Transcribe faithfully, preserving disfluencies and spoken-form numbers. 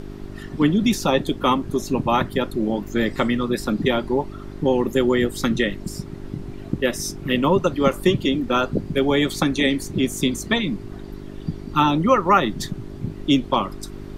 When you decide to come to Slovakia to walk the Camino de Santiago or the Way of Saint James. Yes, I know that you are thinking that the Way of Saint James is in Spain. And you are right, in part.